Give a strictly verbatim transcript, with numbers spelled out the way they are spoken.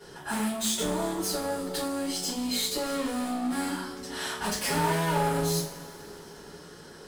Ein Sturm zog durch die stille Nacht, hat Chaos